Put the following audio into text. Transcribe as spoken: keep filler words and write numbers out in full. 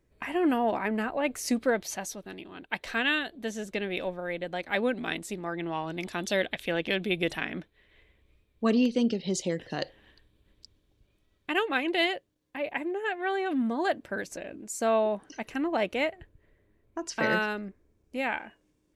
I don't know. I'm not like super obsessed with anyone. I kind of, this is going to be overrated. Like I wouldn't mind seeing Morgan Wallen in concert. I feel like it would be a good time. What do you think of his haircut? I don't mind it. I, I'm not really a mullet person, so I kind of like it. That's fair. Um, yeah.